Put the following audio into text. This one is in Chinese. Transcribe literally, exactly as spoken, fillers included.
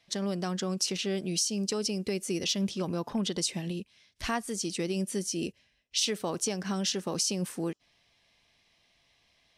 争论当中，其实女性究竟对自己的身体有没有控制的权利，她自己决定自己是否健康，是否幸福。